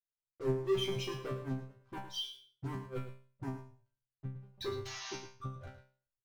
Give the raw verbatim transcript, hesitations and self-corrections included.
a relationship that will puts you at